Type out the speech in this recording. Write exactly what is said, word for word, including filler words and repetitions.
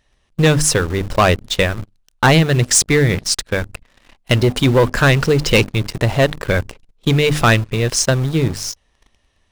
"No, sir," replied Jim. "I am an experienced cook, and if you will kindly take me to the head cook, he may find me of some use."